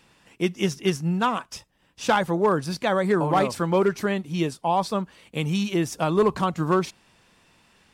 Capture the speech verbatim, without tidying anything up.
it is is not shy for words. This guy right here oh, writes no. for Motor Trend. He is awesome, and he is a little controversial.